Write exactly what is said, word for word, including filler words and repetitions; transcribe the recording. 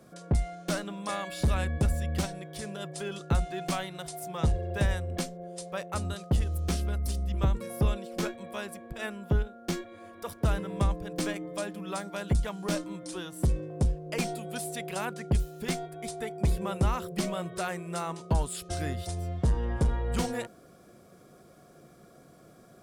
Deine Mom schreibt, dass sie keine Kinder will an den Weihnachtsmann. Denn bei anderen Kids beschwert sich die Mom, sie soll nicht rappen, weil sie pennen will. Doch deine Mom pennt weg, weil du langweilig am Rappen bist. Ey, du wirst hier gerade gefickt. Ich denk nicht mal nach, wie man deinen Namen ausspricht. Junge,